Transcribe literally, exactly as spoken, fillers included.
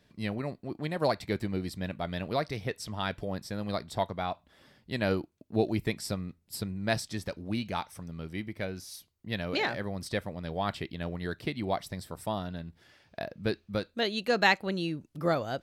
you know, we don't, we never like to go through movies minute by minute. We like to hit some high points, and then we like to talk about, you know, what we think some some messages that we got from the movie, because, you know, yeah. everyone's different when they watch it. You know, when you're a kid, you watch things for fun, and uh, but but but you go back when you grow up.